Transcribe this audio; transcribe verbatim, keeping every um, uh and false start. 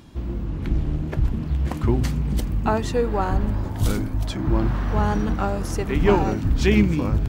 Cool. oh two one. oh two one. one oh seven five. Hey, yo, Jamie.